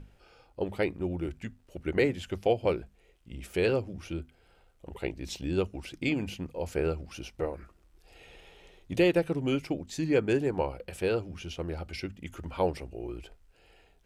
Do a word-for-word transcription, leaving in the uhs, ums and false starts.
omkring nogle dybt problematiske forhold i faderhuset, omkring dets leder Ruth Evensen og faderhusets børn. I dag der kan du møde to tidligere medlemmer af faderhuset, som jeg har besøgt i Københavnsområdet.